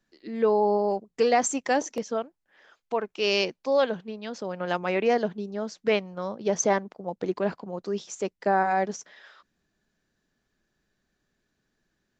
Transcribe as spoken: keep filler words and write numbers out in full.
lo clásicas que son, porque todos los niños, o bueno, la mayoría de los niños ven, ¿no? Ya sean como películas como tú dijiste, Cars,